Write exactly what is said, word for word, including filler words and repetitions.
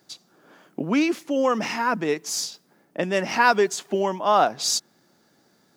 We form habits, and then habits form us.